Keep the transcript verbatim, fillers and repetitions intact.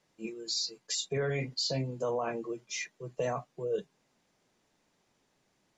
He was experiencing the language without words.